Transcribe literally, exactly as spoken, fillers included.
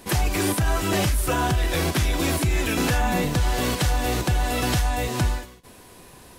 Take a Sunday flight and be with you tonight.